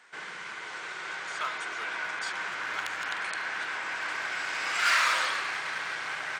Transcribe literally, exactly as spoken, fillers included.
Sounds brilliant.